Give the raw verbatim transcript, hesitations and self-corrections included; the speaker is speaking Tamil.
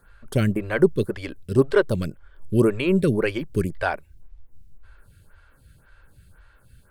நூற்றாண்டின் நடுப்பகுதியில் ருத்ரதமன் ஒரு நீண்ட உரையைப் பொறித்தார்.